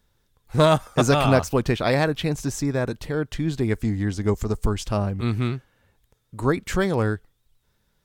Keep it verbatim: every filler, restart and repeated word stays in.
as a Canucksploitation. I had a chance to see that at Terror Tuesday a few years ago for the first time. Mm-hmm. Great trailer.